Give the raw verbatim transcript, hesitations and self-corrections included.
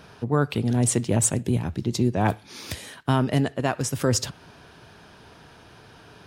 working. And I said, yes, I'd be happy to do that. Um, and that was the first time